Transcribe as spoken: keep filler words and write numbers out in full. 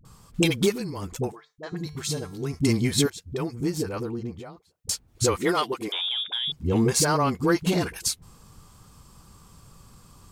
In a given month, over seventy percent of LinkedIn users don't visit other leading job sites. So if you're not looking, you'll miss out on great candidates.